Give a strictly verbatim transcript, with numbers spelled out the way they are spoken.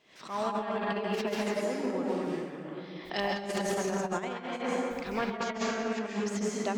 Frauen ebenfalls unwohl fühlen. Äh, das weiß, kann man schon ein bisschen